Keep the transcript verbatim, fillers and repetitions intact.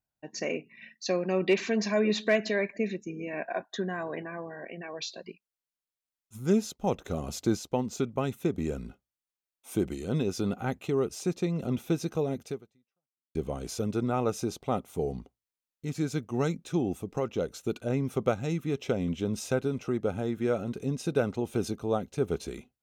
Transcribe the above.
let's say. So no difference how you spread your activity uh, up to now in our in our study. This podcast is sponsored by Fibion. Fibion is an accurate sitting and physical activity device and analysis platform. It is a great tool for projects that aim for behavior change in sedentary behavior and incidental physical activity.